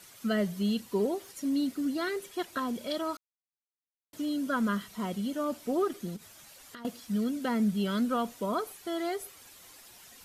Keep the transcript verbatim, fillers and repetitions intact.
وزیر گفت میگویند که قلعه را خریدیم و مهپری را بردیم. اکنون بندیان را باز فرست